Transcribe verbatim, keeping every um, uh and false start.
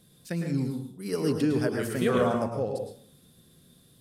saying you really do have your finger on the pulse.